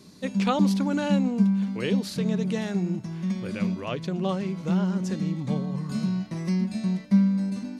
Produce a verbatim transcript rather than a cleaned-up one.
It comes to an end, we'll sing it again. They don't write them like that anymore.